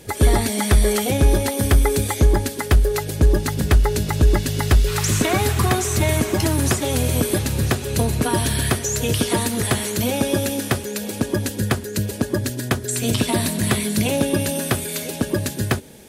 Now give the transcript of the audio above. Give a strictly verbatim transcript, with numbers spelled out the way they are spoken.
Sihlangane